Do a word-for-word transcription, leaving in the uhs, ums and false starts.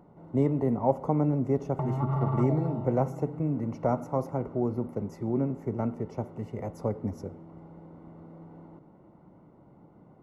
Neben den aufkommenden wirtschaftlichen Problemen belasteten den Staatshaushalt hohe Subventionen für landwirtschaftliche Erzeugnisse.